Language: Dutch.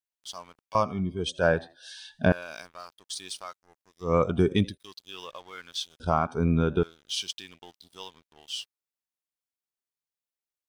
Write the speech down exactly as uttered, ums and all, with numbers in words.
samen met de Brown Universiteit. Uh, en waar het ook steeds vaker over uh, de interculturele awareness gaat en uh, de Sustainable Development Goals.